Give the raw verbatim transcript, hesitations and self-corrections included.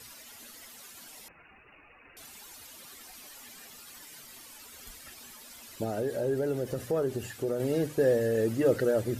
Ma a livello metaforico sicuramente Dio ha creato